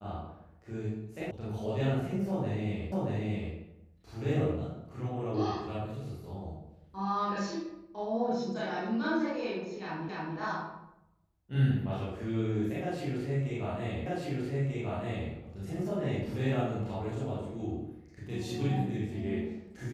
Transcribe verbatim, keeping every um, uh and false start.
그 생, 어떤 거대한 생선에 생선에 불에였나 그런 거라고 대답을 해줬었어. 아, 그러니까 실, 어, 진짜, 야, 인간 세계의 음식이 아니다. 음, 맞아. 그 센가치로 세계관에 센가치로 세계관에 어떤 생선의 불에라는 답을 해줘가지고 그때 지브리 팬들이 되게 그